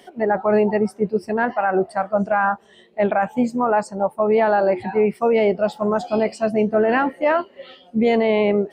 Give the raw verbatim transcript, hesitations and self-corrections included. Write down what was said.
del acuerdo interinstitucional para luchar contra el racismo, la xenofobia, la L G T B I fobia y otras formas conexas de intolerancia. Viene